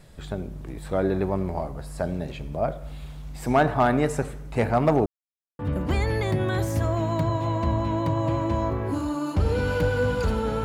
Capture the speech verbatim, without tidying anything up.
İşte İsrail Livan müharibəsi, sənin nə işin var? İsmail Haniyə sırf Tehranda vurdu.